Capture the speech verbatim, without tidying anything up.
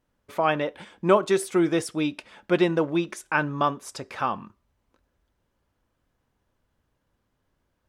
refine it, not just through this week, but in the weeks and months to come.